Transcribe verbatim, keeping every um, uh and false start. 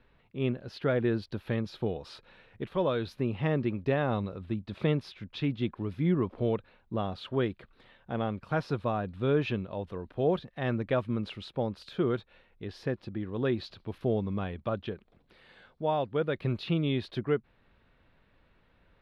in Australia's Defence Force. It follows the handing down of the Defence Strategic Review report last week. An unclassified version of the report and the government's response to it is set to be released before the May budget. Wild weather continues to grip